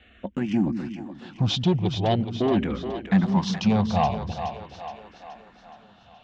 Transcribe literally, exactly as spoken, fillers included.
A youth who stood with one older and of austere garb.